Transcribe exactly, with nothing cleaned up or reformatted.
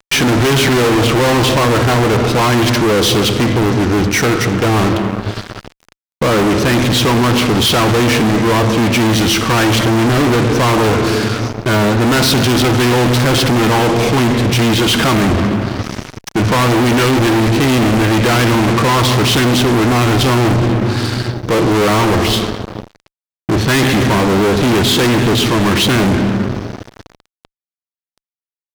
of Israel, as well as, Father, how it applies to us as people of the Church of God. Father, we thank you so much for the salvation you brought through Jesus Christ, and we know that, Father, uh, the messages of the Old Testament all point to Jesus coming. And Father, we know that he came and that he died on the cross for sins that were not his own, but were ours. We thank you, Father, that he has saved us from our sin.